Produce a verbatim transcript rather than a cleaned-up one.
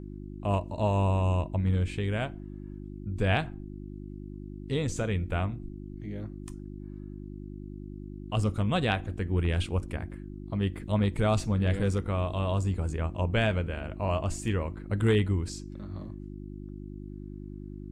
a, a, a minőségre, de én szerintem igen. azok a nagy árkategóriás vodkák, amik, amikre azt mondják, igen. hogy azok a, a, az igazi, a Belvedere, a, a Ciroc, a Grey Goose. Aha.